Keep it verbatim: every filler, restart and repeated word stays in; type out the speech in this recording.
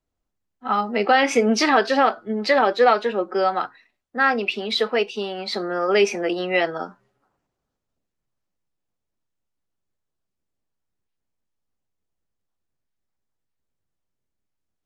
啊，没关系，你至少至少你至少知道这首歌嘛。那你平时会听什么类型的音乐呢？